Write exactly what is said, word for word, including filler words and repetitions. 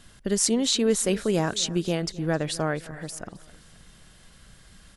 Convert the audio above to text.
But as soon as she was safely out, she began to be rather sorry for herself.